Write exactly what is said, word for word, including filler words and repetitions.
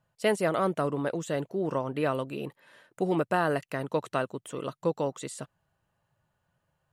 Sen sijaan antaudumme usein kuuroon dialogiin, puhumme päällekkäin cocktailkutsuilla kokouksissa